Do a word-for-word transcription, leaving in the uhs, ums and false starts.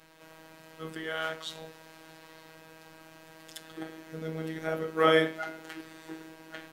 of the axle. And then when you have it right,